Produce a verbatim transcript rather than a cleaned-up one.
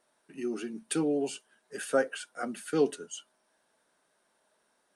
using tools, effects and filters.